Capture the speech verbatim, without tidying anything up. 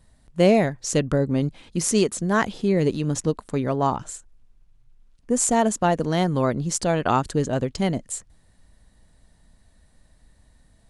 "There," said Bergman, "you see it's not here that you must look for your loss." This satisfied the landlord, and he started off to his other tenants.